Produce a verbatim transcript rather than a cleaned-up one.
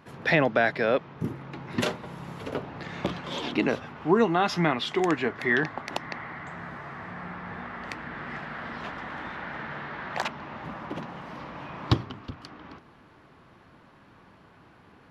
panel back up. Get a real nice amount of storage up here.